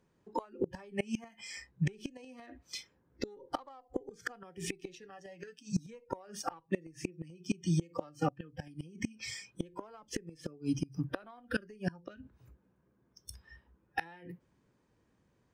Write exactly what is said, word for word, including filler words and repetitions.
Call उठाई नहीं है, देखी नहीं है, तो अब आपको उसका नोटिफिकेशन आ जाएगा कि ये कॉल्स आपने रिसीव नहीं की थी, ये कॉल्स आपने उठाई नहीं थी, ये कॉल आपसे मिस हो गई थी। तो टर्न ऑन कर दें यहाँ पर एंड